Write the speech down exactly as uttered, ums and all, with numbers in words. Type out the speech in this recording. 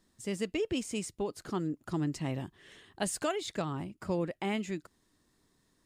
There's a B B C sports con- commentator, a Scottish guy called Andrew